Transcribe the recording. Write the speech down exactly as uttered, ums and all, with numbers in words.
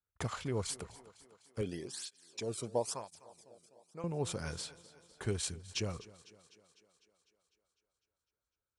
Cagliostro, alias Joseph Balsamo, known also as Cursed Joe.